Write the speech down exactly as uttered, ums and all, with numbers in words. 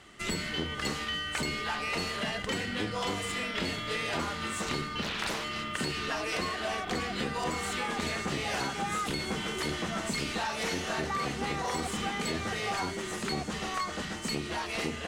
Si la guerra es buen negocio, invierte a Misil. Si la guerra es buen negocio, invierte a Misil. Si la guerra es buen negocio, invierte a Misil. Si la guerra